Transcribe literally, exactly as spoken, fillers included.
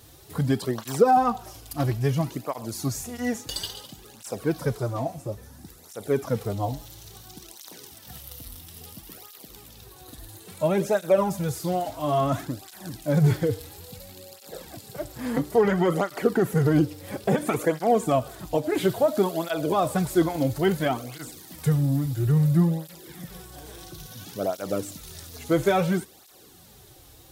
écoute des trucs bizarres, avec des gens qui parlent de saucisses. Ça peut être très très marrant, ça. Ça peut être très très marrant. Orelsan balance le son euh, de... pour les voisins Coco Cédric. Eh, ça serait bon ça. En plus, je crois qu'on a le droit à cinq secondes, on pourrait le faire. Juste... Voilà, la basse. Je peux faire juste...